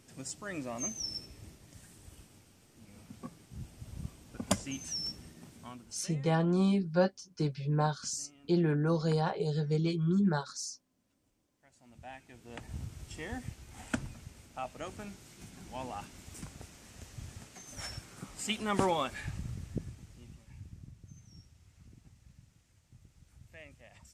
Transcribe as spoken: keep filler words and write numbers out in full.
with springs on them. Ces derniers votent début mars et le lauréat est révélé mi-mars. Voila. Seat number one.